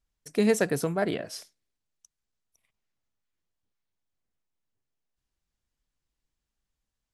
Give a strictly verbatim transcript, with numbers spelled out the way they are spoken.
Es que es esa, que son varias.